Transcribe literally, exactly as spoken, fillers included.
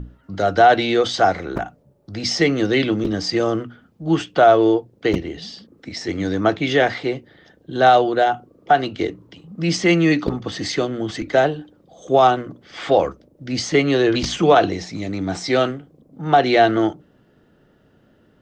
da Dario Sarla. Diseño de iluminación, Gustavo Pérez. Diseño de maquillaje, Laura Panichetti. Diseño y composición musical, Juan Ford. Diseño de visuales y animación, Mariano